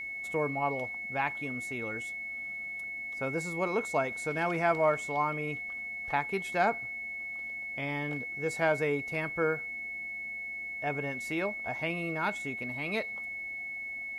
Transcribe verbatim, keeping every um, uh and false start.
store model vacuum sealers. So this is what it looks like. So now we have our salami packaged up, and this has a tamper evident seal, a hanging notch so you can hang it.